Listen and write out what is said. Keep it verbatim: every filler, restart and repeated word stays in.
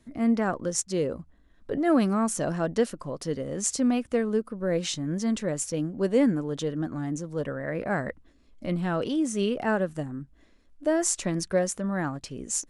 and doubtless do, but knowing also how difficult it is to make their lucubrations interesting within the legitimate lines of literary art, and how easy out of them, thus transgress the moralities,